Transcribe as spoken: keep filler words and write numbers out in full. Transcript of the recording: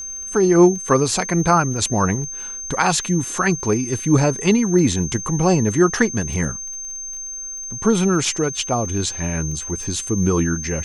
for you, for the second time this morning, to ask you frankly if you have any reason to complain of your treatment here." The prisoner stretched out his hands with his familiar gesture.